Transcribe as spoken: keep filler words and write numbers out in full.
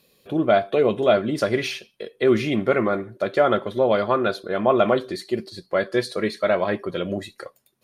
Tulve, Toivo Tulev, Liisa Hirš, Eugene Berman, Tatjana Kozlova, Johannes ja Malle Maltis kirjutasid poetess Doris Kareva haikudele muusika.